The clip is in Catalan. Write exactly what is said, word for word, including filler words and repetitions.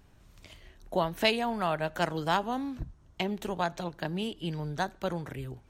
Quan feia una hora que rodàvem, hem trobat el camí inundat per un riu.